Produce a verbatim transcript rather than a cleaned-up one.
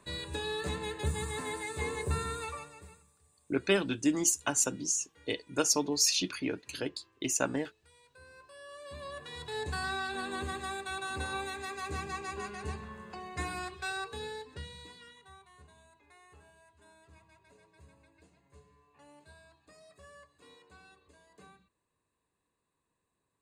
Le père de Dénis Hassabis est d'ascendance chypriote grecque et sa mère